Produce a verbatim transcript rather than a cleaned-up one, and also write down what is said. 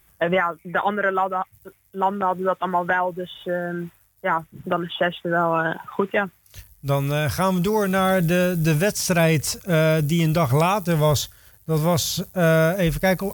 uh, ja, de andere landen, landen hadden dat allemaal wel. Dus uh, ja, dan is zesde wel uh, goed, ja. Dan uh, gaan we door naar de, de wedstrijd uh, die een dag later was. Dat was, uh, even kijken,